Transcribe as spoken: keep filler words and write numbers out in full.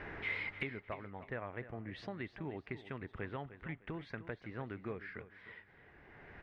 Et le parlementaire a répondu sans détour aux questions des présents, plutôt sympathisants de gauche.